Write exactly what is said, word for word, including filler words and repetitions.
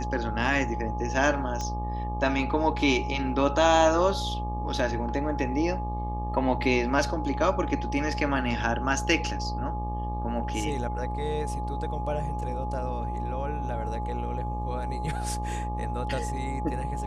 diferentes personajes, diferentes armas. También como que en Dota dos, o sea, según tengo entendido, como que es más complicado porque tú tienes que manejar más teclas, ¿no? Como que... Sí, la verdad que si tú te comparas entre Dota dos y LoL, la verdad que LoL es un juego de niños. En Dota sí tienes que